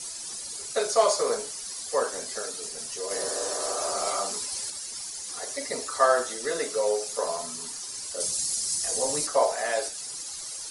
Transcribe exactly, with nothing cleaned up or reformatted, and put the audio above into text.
But it's also important in terms of enjoyment. Um, I think in cards you really go from the, what we call as